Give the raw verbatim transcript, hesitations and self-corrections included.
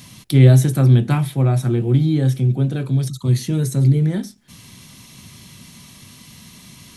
que hace estas metáforas, alegorías, que encuentra como estas conexiones, estas líneas.